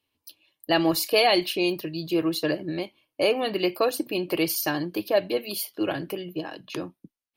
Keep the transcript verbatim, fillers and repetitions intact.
La moschea al centro di Gerusalemme è una delle cose più interessanti che abbia visto durante il viaggio.